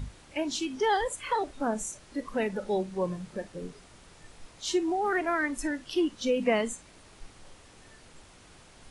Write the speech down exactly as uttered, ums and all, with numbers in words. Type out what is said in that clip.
"And she does help us," declared the old woman quickly. "She more 'n earns her keep, Jabez.